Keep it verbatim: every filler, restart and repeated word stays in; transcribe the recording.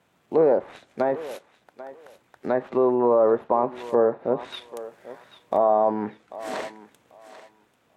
Look at this. Nice, nice, nice little uh, response for us. Um,